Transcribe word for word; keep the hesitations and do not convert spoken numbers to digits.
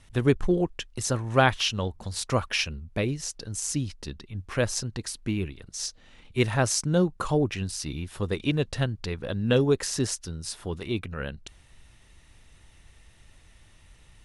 The report is a rational construction based and seated in present experience. It has no cogency for the inattentive and no existence for the ignorant.